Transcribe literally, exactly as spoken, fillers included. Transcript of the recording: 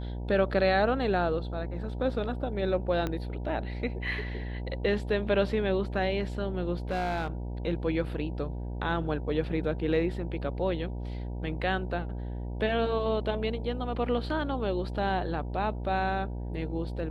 pero crearon helados para que esas personas también lo puedan disfrutar. Este, pero sí me gusta eso, me gusta el pollo frito. Amo el pollo frito, aquí le dicen picapollo, me encanta. Pero también yéndome por lo sano, me gusta la papa, me gusta el